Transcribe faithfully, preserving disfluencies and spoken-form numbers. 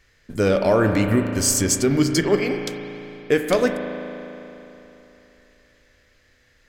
the R and B group The System was doing. It felt like